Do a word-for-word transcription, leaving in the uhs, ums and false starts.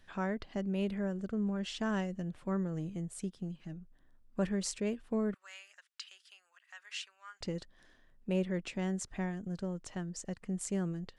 Heart had made her a little more shy than formerly in seeking him, but her straightforward way of taking whatever she wanted made her transparent little attempts at concealment